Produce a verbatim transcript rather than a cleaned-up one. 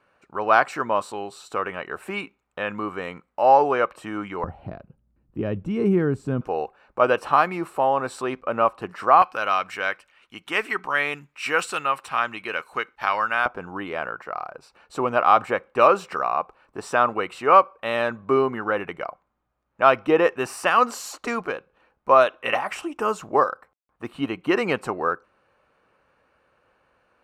Relax your muscles starting at your feet and moving all the way up to your head. The idea here is simple. By the time you've fallen asleep enough to drop that object, you give your brain just enough time to get a quick power nap and re-energize. So when that object does drop, the sound wakes you up and boom, you're ready to go. Now I get it, this sounds stupid, but it actually does work. The key to getting it to work